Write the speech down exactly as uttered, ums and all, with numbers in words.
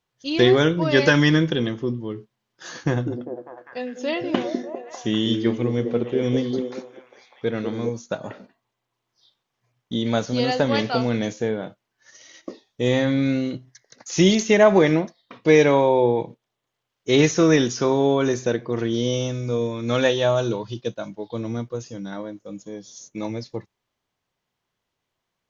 Y Da igual, yo después, también entrené fútbol. ¿en serio? Sí, yo formé parte de un equipo, pero no me gustaba. Y más o ¿Y menos eras también como bueno? en esa edad. Em, sí, sí era bueno, pero eso del sol, estar corriendo, no le hallaba lógica tampoco, no me apasionaba, entonces no me esforzaba.